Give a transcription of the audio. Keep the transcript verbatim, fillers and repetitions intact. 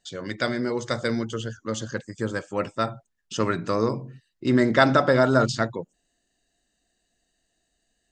Sí, a mí también me gusta hacer muchos ej- los ejercicios de fuerza, sobre todo, y me encanta pegarle al saco.